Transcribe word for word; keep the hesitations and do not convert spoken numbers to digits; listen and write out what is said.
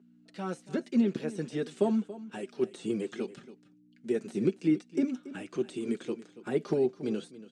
Podcast wird Ihnen präsentiert vom Heiko Theme Club. Werden Sie Mitglied im Heiko Theme Club. heiko